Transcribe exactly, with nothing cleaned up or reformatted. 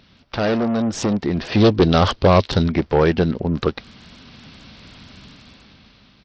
Teilungen sind in vier benachbarten Gebäuden untergebracht.